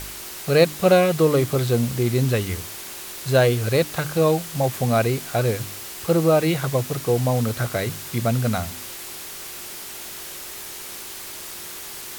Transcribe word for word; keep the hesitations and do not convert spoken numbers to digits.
रेदफोरा डलइफोरजों दैदेनजायो, जाय रेद थाखोआव मावफुंआरि आरो फोरबोआरि हाबाफोरखौ मावनो थाखाय बिबानगोनां।